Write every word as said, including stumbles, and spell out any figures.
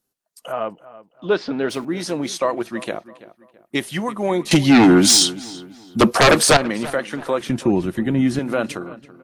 Uh, listen, there's a reason we start with recap. If you were going to use the product design manufacturing collection tools, if you're going to use Inventor,